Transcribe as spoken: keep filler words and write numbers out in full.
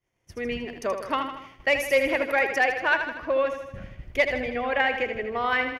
swimming dot com. Thanks, Stephen. Have a great day. Clark, of course, get them in order, get them in line.